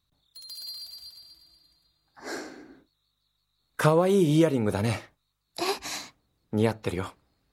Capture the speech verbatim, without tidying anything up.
かわいいイヤリングだね。え？似合ってるよ。